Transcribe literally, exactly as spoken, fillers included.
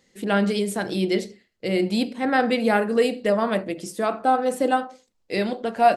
filanca insan iyidir e, deyip hemen bir yargılayıp devam etmek istiyor. Hatta mesela e, mutlaka